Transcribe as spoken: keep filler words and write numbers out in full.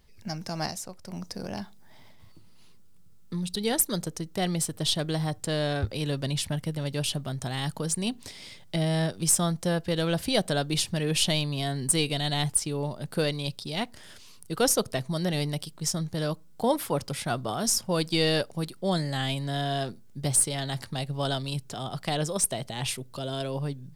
nem tudom, elszoktunk tőle. Most ugye azt mondtad, hogy természetesebb lehet élőben ismerkedni, vagy gyorsabban találkozni, viszont például a fiatalabb ismerőseim, ilyen Z-generáció környékiek, ők azt szokták mondani, hogy nekik viszont például komfortosabb az, hogy, hogy online beszélnek meg valamit, akár az osztálytársukkal arról, hogy